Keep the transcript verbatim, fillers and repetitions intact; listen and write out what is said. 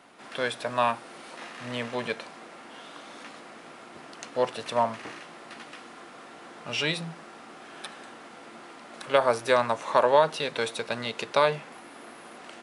То есть она не будет портить вам жизнь. Фляга сделана в Хорватии, то есть это не Китай.